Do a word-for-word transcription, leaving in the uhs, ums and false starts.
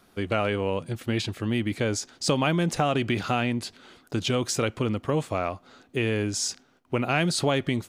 valuable information for me, because so my mentality behind the jokes that I put in the profile is when I'm swiping